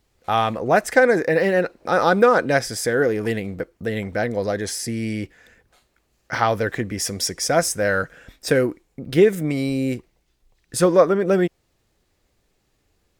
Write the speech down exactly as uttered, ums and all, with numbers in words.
Um, let's kind of, and, and, and I'm not necessarily leaning leaning Bengals. I just see how there could be some success there. So give me, so let, let me let me.